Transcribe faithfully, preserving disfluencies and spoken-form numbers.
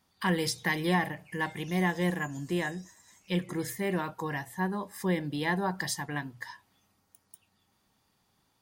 Al estallar la Primera Guerra Mundial, el crucero acorazado fue enviado a Casablanca.